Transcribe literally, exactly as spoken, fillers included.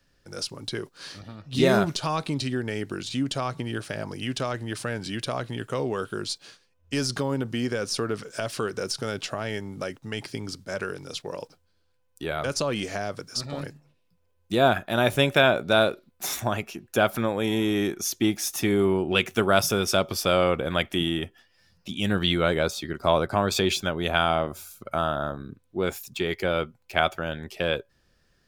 in this one too. Mm-hmm. You yeah. talking to your neighbors, you talking to your family, you talking to your friends, you talking to your coworkers is going to be that sort of effort that's going to try and like make things better in this world. Yeah. That's all you have at this mm-hmm. point. Yeah. And I think that that like definitely speaks to like the rest of this episode and like the the interview, I guess you could call it, the conversation that we have um, with Jacob, Catherine, Kit.